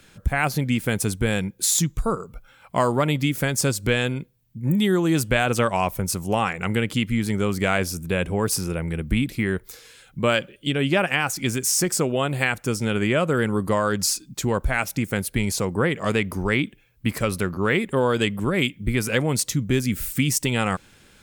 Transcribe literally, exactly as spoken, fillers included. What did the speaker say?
Passing defense has been superb. Our running defense has been nearly as bad as our offensive line. I'm going to keep using those guys as the dead horses that I'm going to beat here. But, you know, you got to ask, is it six of one, half dozen of the other in regards to our pass defense being so great? Are they great because they're great, or are they great because everyone's too busy feasting on our